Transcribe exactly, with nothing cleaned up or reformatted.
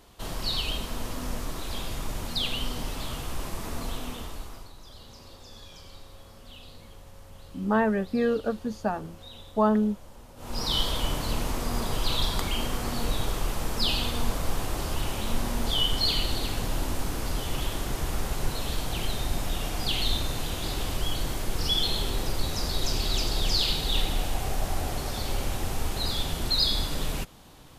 My review of the sun. one.